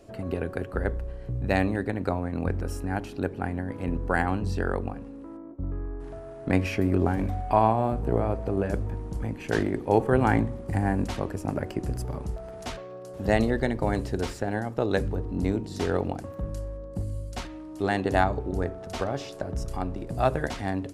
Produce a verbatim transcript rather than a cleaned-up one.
can get a good grip. Then you're gonna go in with the Snatch lip liner in brown zero one. Make sure you line all throughout the lip. Make sure you overline and focus on that Cupid's bow. Then you're gonna go into the center of the lip with nude zero one. Blend it out with the brush that's on the other end